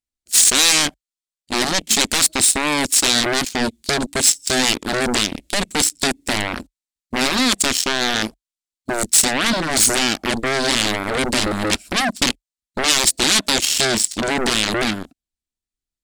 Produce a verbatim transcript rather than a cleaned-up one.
це річ, яка стосується нашої кількості людей, кількості теми. Виявляється, що в цілому за однією людиною на фронті має стояти шість людей на